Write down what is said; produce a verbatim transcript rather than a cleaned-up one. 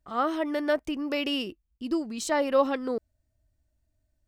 ಆ ಹಣ್ಣನ್ನ ತಿನ್ಬೇಡಿ. ಇದು ವಿಷ ಇರೋ ಹಣ್ಣು!